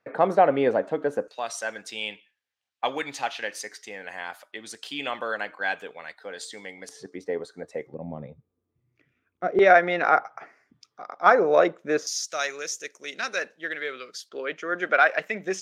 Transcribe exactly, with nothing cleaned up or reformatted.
it comes down to me is I took this at plus seventeen. I wouldn't touch it at sixteen and a half. It was a key number, and I grabbed it when I could, assuming Mississippi State was going to take a little money. Uh, yeah, I mean, I I like this stylistically. Not that you're going to be able to exploit Georgia, but I, I think this